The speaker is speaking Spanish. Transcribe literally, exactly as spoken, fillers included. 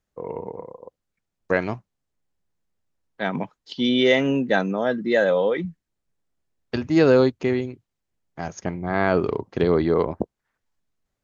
Oh, bueno, Veamos quién ganó el día de hoy. el día de hoy, Kevin, has ganado, creo yo.